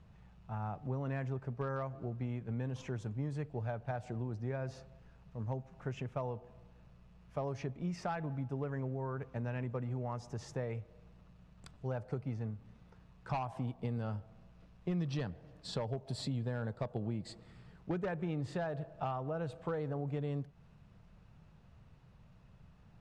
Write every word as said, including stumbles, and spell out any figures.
Uh, Will and Angela Cabrera will be the ministers of music. We'll have Pastor Luis Diaz from Hope Christian Fellow, Fellowship Eastside will be delivering a word, and then anybody who wants to stay, we'll have cookies and coffee in the, in the gym. So hope to see you there in a couple weeks. With that being said, uh, let us pray, then we'll get in.